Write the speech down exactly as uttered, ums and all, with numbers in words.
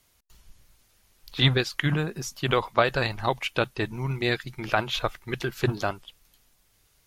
Jyväskylä ist jedoch weiterhin Hauptstadt der nunmehrigen Landschaft Mittelfinnland.